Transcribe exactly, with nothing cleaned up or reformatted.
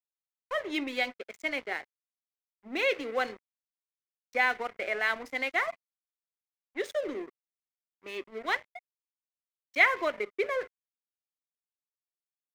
hol yimɓiyanke e Sénégal meeɗi wonde jaagorde e laamu Sénégal? Youssou Ndour meeɗi wonde jaagorde pinal